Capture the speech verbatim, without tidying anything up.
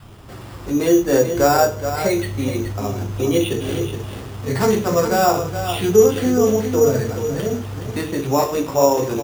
It means that God takes the uh, initiative. 神様が主導権を持っておられますね。This is what we call the